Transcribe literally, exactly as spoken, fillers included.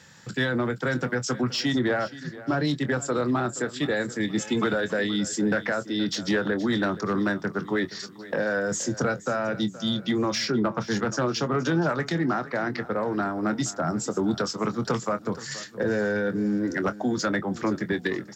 nove e trenta Piazza Pulcini, via Mariti, Piazza Dalmazia a Firenze, li distingue dai, dai sindacati C G I L Will naturalmente, per cui eh, si tratta di, di, di uno, una partecipazione allo sciopero generale che rimarca anche però una, una distanza dovuta soprattutto al fatto eh, l'accusa nei confronti dei, dei,